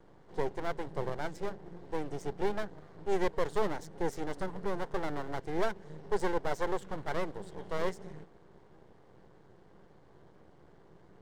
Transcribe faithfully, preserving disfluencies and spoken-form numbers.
que hay temas de intolerancia, de indisciplina y de personas que si no están cumpliendo con la normatividad, pues se les va a hacer los comparendos. Entonces,